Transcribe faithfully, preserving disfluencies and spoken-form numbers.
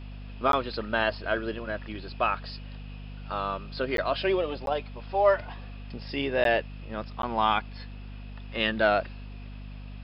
Mine was just a mess. I really didn't have to use this box. Um, so here, I'll show you what it was like before. You can see that, you know, it's unlocked, and uh,